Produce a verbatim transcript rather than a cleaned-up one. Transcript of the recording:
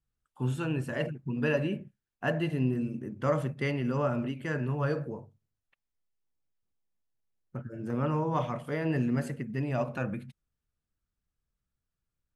خصوصا ان ساعتها القنبله دي ادت ان ال- الطرف التاني اللي هو امريكا ان هو يقوى. فكان زمان هو حرفيا اللي ماسك الدنيا اكتر بكتير.